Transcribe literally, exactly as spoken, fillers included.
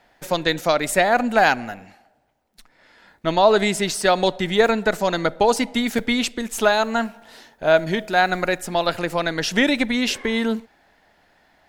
von den Pharisäern lernen. Normalerweise ist es ja motivierender, von einem positiven Beispiel zu lernen. Ähm, heute lernen wir jetzt mal ein bisschen von einem schwierigen Beispiel.